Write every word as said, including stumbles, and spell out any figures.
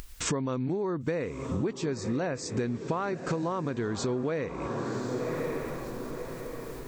from Amur Bay, which is less than five kilometers away.